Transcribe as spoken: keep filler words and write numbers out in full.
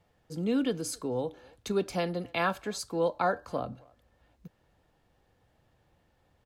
new to the school to attend an after-school art club.